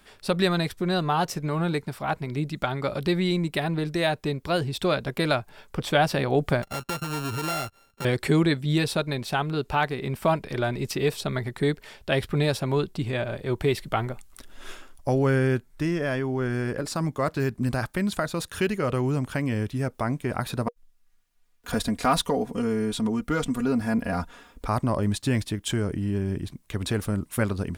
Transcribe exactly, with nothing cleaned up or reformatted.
så bliver man eksponeret meget til den underliggende forretning lige de banker. Og det vi egentlig gerne vil, det er, at det er en bred historie, der gælder på tværs af Europa. Og derfor vil vi hellere øh, købe det via sådan en samlet pakke, en fond eller en E T F, som man kan købe, der eksponerer sig mod de her europæiske banker. Og øh, det er jo øh, alt sammen godt, øh, men der findes faktisk også kritikere derude omkring øh, de her bankaktier, der var. Christian Klarskov, øh, som er ude i Børsen forleden, han er partner og investeringsdirektør i, øh, i kapitalforvalter, der